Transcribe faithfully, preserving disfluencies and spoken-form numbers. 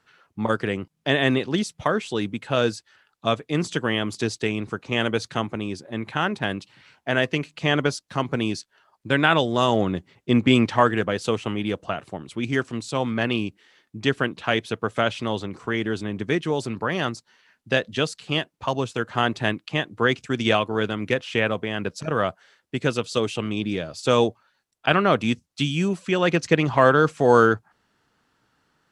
marketing, and, and at least partially because of Instagram's disdain for cannabis companies and content. And I think cannabis companies, they're not alone in being targeted by social media platforms. We hear from so many different types of professionals and creators and individuals and brands that just can't publish their content, can't break through the algorithm, get shadow banned, et cetera, because of social media. So I don't know. Do you do you feel like it's getting harder for